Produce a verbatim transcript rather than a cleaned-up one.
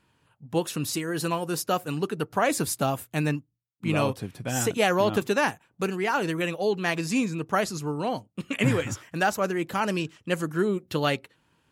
books from Sears and all this stuff and look at the price of stuff and then, you relative know, to that. Say, yeah, relative yeah. to that. But in reality, they were getting old magazines and the prices were wrong. Anyways, and that's why their economy never grew to like